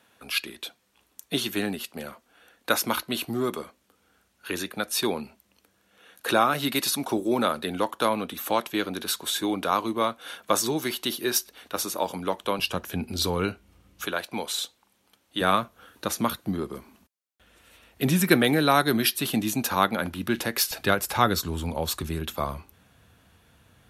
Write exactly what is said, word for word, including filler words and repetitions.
steht. Ich will nicht mehr. Das macht mich mürbe. Resignation. Klar, hier geht es um Corona, den Lockdown und die fortwährende Diskussion darüber, was so wichtig ist, dass es auch im Lockdown stattfinden soll, vielleicht muss. Ja, das macht mürbe. In diese Gemengelage mischt sich in diesen Tagen ein Bibeltext, der als Tageslosung ausgewählt war.